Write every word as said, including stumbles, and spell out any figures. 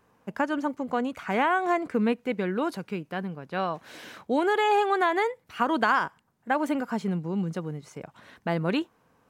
백화점 상품권이 다양한 금액대별로 적혀 있다는 거죠. 오늘의 행운아는 바로 나라고 생각하시는 분 문자 보내주세요. 말머리